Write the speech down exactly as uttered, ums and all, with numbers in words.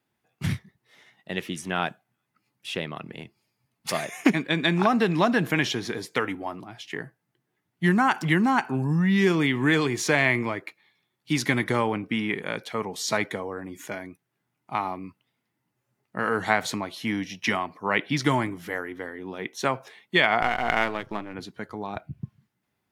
And if he's not, shame on me. But and, and, and London London finishes as thirty-one last year. You're not you're not really really saying like he's going to go and be a total psycho or anything, um, or have some like huge jump, right? He's going very very late. So yeah, I, I like London as a pick a lot.